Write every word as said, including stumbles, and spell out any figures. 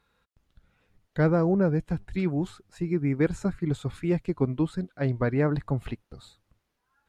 Cada una de estas tribus sigue diversas filosofías que conducen a invariables conflictos.